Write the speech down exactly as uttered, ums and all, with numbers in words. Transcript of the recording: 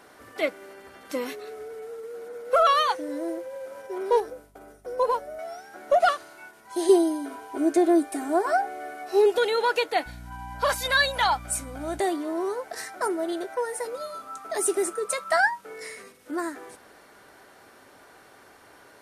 ってってうわっおおばおば驚いた？本当にお化けって足ないんだ。そうだよ、あまりの怖さに足がすくっちゃった。まあ